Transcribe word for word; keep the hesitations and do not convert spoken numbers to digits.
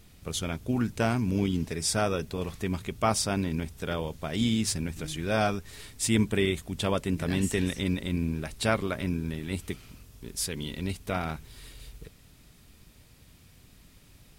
persona culta, muy interesada de todos los temas que pasan en nuestro país, en nuestra ciudad. Siempre escuchaba atentamente en, en, en las charlas, en, en este semi, en esta